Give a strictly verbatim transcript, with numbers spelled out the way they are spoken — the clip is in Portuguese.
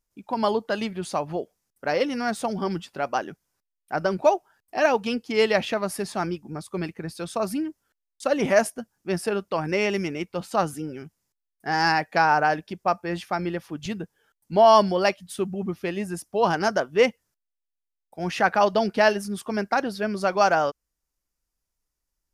e como a luta livre o salvou. Para ele não é só um ramo de trabalho. Adam Cole era alguém que ele achava ser seu amigo, mas como ele cresceu sozinho, só lhe resta vencer o torneio Eliminator sozinho. Ah, caralho, que papo de família fodida. Mó moleque de subúrbio feliz, esse porra, nada a ver. Com o Chacal Don Callis nos comentários, vemos agora